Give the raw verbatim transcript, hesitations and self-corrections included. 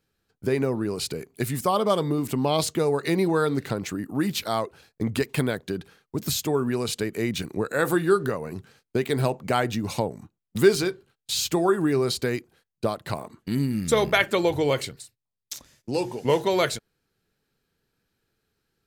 They know real estate. If you've thought about a move to Moscow or anywhere in the country, reach out and get connected with the Story Real Estate agent. Wherever you're going, they can help guide you home. Visit story real estate dot com. Mm. So back to local elections. Local. Local elections.